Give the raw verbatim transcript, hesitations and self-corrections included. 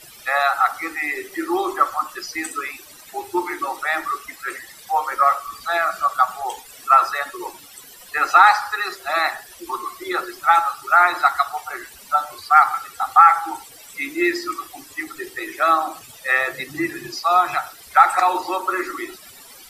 é, aquele dilúvio acontecido em outubro e novembro, que prejudicou o melhor processo, acabou trazendo desastres, né, em rodovias, estradas rurais, acabou prejudicando o safra de tabaco, início do cultivo de feijão, é, de milho e de soja, já causou prejuízo.